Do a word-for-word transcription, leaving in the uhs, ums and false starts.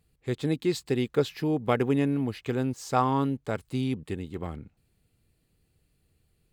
ہیٚچھنہٕ کِس طریقس چھُ بڑوٕنیٚن مُشکِلن سان ترتیٖب دِنہٕ یِوان۔